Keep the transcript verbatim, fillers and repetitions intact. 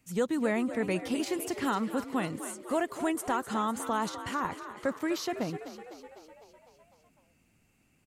you'll be wearing for vacations to come with Quince. Go to quince dot com slash pack for free shipping.